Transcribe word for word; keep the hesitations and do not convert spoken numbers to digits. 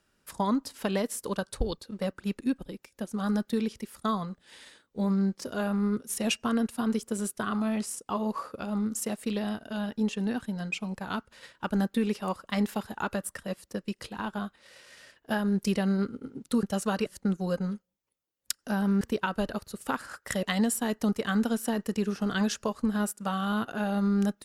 Front verletzt oder tot. Wer blieb übrig? Das waren natürlich die Frauen. Und ähm, sehr spannend fand ich, dass es damals auch ähm, sehr viele äh, Ingenieurinnen schon gab, aber natürlich auch einfache Arbeitskräfte wie Clara, ähm, die dann durch das Wadiften wurden. Ähm, die Arbeit auch zu Fachkräften. Eine Seite und die andere Seite, die du schon angesprochen hast, war ähm, natürlich